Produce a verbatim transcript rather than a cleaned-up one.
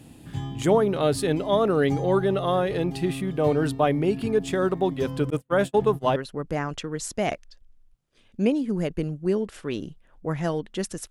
Join us in honoring organ, eye, and tissue donors by making a charitable gift to the Threshold of Life. Were bound to respect. Many who had been willed free were held just as